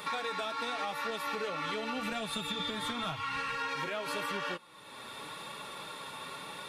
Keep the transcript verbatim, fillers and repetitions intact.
Care dată a fost rău. Eu nu vreau să fiu pensionar. Vreau să fiu